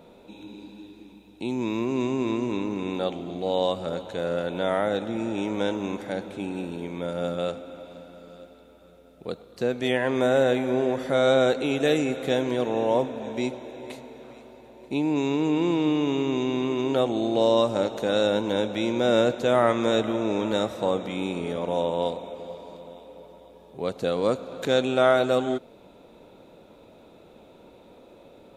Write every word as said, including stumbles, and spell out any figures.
إن الله كان عليما حكيما واتبع ما يوحى إليك من ربك إن الله كان بما تعملون خبيرا وتوكل على الله